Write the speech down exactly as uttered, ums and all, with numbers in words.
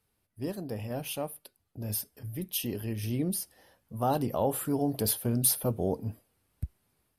Während der Herrschaft des Vichy-Regimes war die Aufführung des Films verboten.